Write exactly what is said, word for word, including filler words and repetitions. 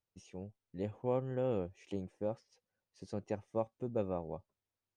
Les Hohenlohe-Schweinfürst, ce sont terres fort peu bavarois.